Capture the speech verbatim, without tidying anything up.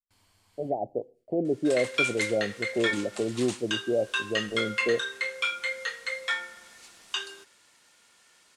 Esatto, quelle T S per esempio, quel, quel gruppo di T S ovviamente